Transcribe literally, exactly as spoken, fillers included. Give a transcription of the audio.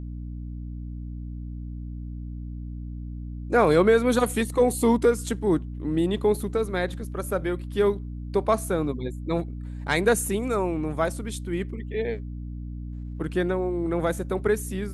Não, eu mesmo já fiz consultas, tipo, mini consultas médicas pra saber o que que eu tô passando, mas não, ainda assim não, não vai substituir porque, porque não, não vai ser tão preciso.